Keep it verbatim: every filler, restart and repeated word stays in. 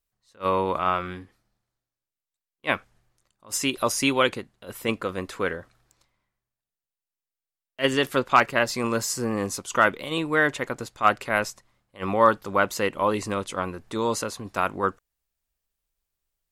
So, um, yeah, I'll see. I'll see what I could think of in Twitter. As it for the podcast, you can listen and subscribe anywhere. Check out this podcast and more at the website. All these notes are on the dual assessment dot wordpress.